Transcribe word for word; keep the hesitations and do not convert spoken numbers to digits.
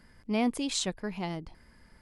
Nancy shook her head.